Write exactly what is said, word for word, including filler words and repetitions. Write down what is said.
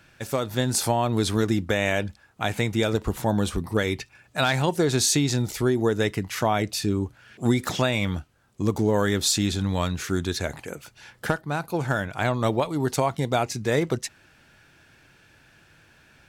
I thought Vince Vaughn was really bad. I think the other performers were great. And I hope there's a season three where they could try to reclaim the glory of season one, True Detective. Kirk McElhearn, I don't know what we were talking about today, but